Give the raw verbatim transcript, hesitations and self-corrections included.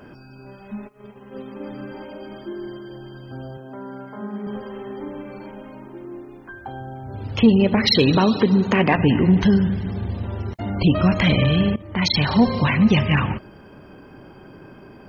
Khi nghe bác sĩ báo tin ta đã bị ung thư thì có thể ta sẽ hốt hoảng và gào.